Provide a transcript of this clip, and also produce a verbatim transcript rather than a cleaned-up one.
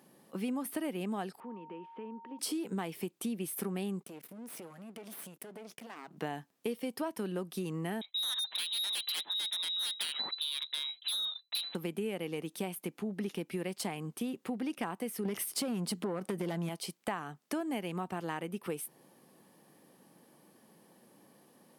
Vi mostreremo alcuni dei semplici ma effettivi strumenti e funzioni del sito del club. Effettuato il login, vedere le richieste pubbliche più recenti pubblicate sull'Exchange Board della mia città. Torneremo a parlare di questo.